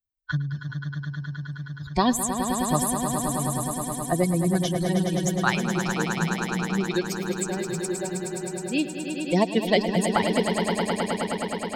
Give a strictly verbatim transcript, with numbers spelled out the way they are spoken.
Das ist das. Also wenn jemand schon ein Bein hat, der hat mir vielleicht ein Bein